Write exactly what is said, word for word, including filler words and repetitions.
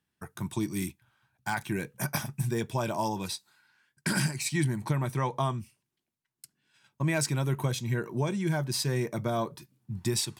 completely accurate. They apply to all of us. Excuse me, I'm clearing my throat. Um, let me ask another question here. What do you have to say about discipline?